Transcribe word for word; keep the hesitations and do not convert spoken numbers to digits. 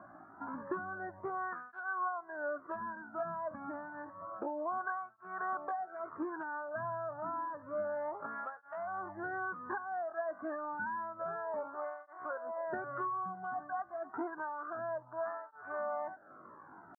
Gonna dance around the fence like this. But when I get it back, I cannot love again. My legs real tired, I can't run again. Put a sticker on my back, I cannot hug again.